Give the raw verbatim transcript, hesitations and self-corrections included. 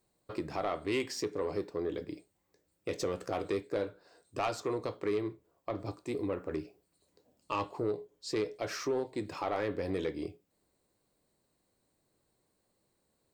की धारा वेग से प्रवाहित होने लगी। यह चमत्कार देखकर दासगणों का प्रेम और भक्ति उमड़ पड़ी। आंखों से अश्रुओं की धाराएं बहने लगी।